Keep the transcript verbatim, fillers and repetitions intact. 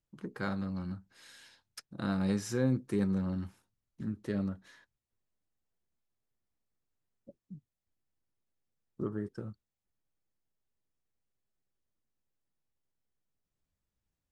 Complicado, mano. Ah, mas eu entendo, mano. Entendo. Aproveitou.